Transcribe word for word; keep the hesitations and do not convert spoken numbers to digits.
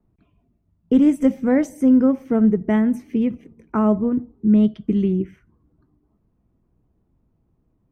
It is the first single from the band's fifth album, Make Believe.